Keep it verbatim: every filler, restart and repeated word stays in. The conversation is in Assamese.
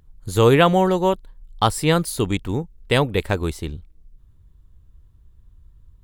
জয়ৰামৰ লগত আচয়ান্স ছবিতো তেওঁক দেখা গৈছিল।